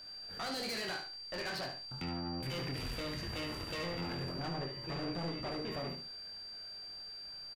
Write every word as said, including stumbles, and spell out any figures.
അതൊന്നും എനിക്കറിയണ്ട. എന്റെ കാശ ഞാൻ പറയും പറയും പറയും പറയും